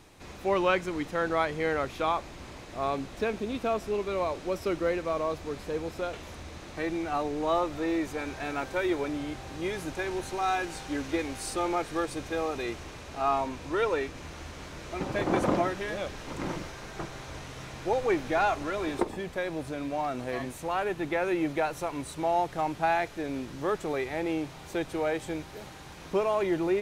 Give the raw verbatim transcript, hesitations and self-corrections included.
four legs that we turn right here in our shop. Um, Tim, can you tell us a little bit about what's so great about Osborne's table sets? Hayden, I love these, and, and I tell you, when you use the table slides, you're getting so much versatility. Um, really, let me take this apart here. Yeah. What we've got really is two tables in one, Hayden. Okay. Slide it together, you've got something small, compact, in virtually any situation. Yeah. Put all your